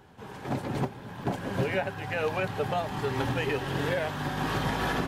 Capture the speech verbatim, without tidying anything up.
We had to go with the bumps in the field. Yeah.